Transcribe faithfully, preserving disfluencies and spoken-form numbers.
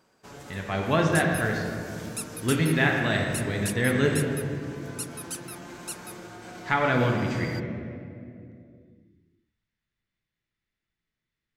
And if I was that person, living that life the way that they're living, how would I want to be treated?